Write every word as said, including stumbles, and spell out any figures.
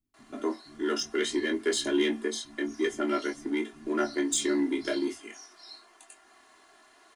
Los presidentes salientes empiezan a recibir una pensión vitalicia.